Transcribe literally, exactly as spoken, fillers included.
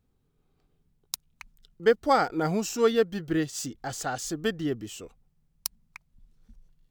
Bepɔw a n'ahosuo yɛ bibire si asase badua bi so.